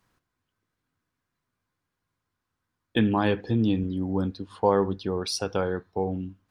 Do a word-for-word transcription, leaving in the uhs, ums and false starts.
In my opinion, you went too far with your satire poem.